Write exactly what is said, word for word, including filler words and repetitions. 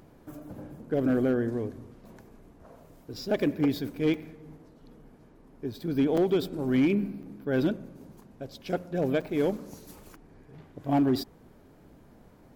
Governor Larry Rood. The second piece of cake is to the oldest Marine present, that's Chuck Del Vecchio. Upon receiving